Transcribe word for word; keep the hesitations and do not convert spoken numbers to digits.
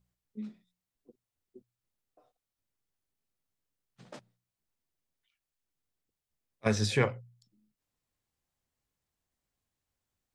Ah, c'est sûr.